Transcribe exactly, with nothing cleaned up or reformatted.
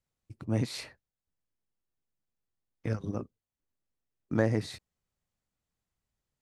ماشي. يلا. ماشي.